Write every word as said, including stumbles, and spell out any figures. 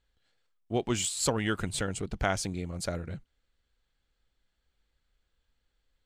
What was some of your concerns with the passing game on Saturday?